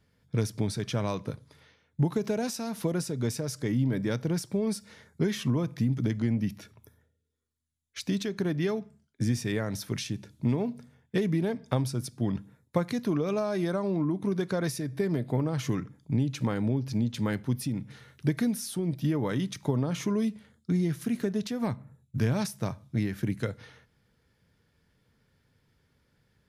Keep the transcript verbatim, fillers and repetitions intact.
răspunse cealaltă. Bucătăreasa, fără să găsească imediat răspuns, își luă timp de gândit. Știi ce cred eu?" zise ea în sfârșit. Nu? Ei bine, am să-ți spun. Pachetul ăla era un lucru de care se teme conașul, nici mai mult, nici mai puțin. De când sunt eu aici, conașului îi e frică de ceva. De asta îi e frică.